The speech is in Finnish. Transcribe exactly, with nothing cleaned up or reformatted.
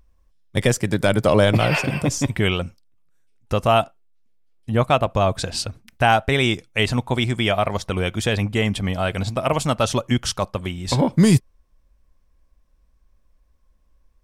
Me keskitytään nyt olennaiseen tässä. Kyllä. Tota, joka tapauksessa. Tämä peli ei saanut kovin hyviä arvosteluja kyseisen Game Jamin aikana. Sen arvosana taisi olla yksi kautta viisi. Oho, mit?